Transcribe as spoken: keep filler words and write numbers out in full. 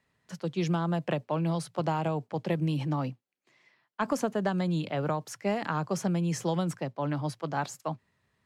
totiž máme pre poľnohospodárov potrebný hnoj. Ako sa teda mení európske a ako sa mení slovenské poľnohospodárstvo?